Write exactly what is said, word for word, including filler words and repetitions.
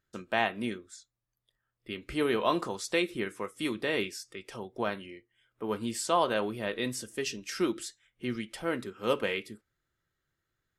some bad news. The imperial uncle stayed here for a few days, they told Guan Yu, but when he saw that we had insufficient troops, he returned to Hebei to